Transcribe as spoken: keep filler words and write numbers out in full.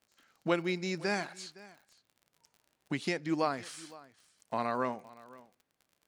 when we need that. We can't do life on our own.